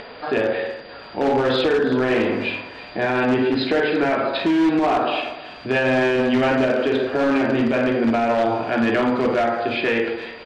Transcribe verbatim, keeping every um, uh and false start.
over a certain range. And if you stretch them out too much, then you end up just permanently bending the metal and they don't go back to shape.